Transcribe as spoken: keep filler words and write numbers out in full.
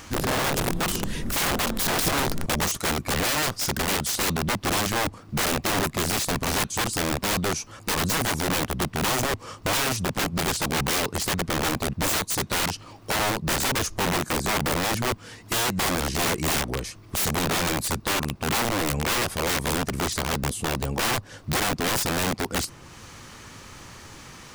buscan crear Secretaria de Estado do Turismo, garantindo que existem projetos orçamentados para o desenvolvimento do turismo, mas do ponto de vista global está dependente dos outros setores, como das obras públicas e urbanismo e da energia e águas. O segundo homem do setor do turismo em Angola falava em entrevista à Rádio Nacional de Angola durante o lançamento